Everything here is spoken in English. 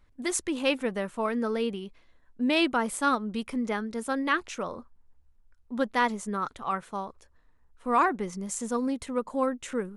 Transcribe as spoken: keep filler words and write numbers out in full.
This behavior, therefore, in the lady may by some be condemned as unnatural. But that is not our fault, for our business is only to record truth.